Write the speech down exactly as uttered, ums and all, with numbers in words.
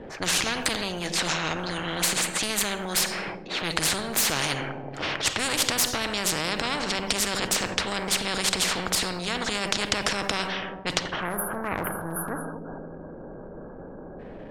eine schlanke Linie zu haben, sondern dass das Ziel sein muss, ich will gesund sein. Spüre ich das bei mir selber? Wenn diese Rezeptoren nicht mehr richtig funktionieren, reagiert der Körper mit Heißhunger auf Süßes?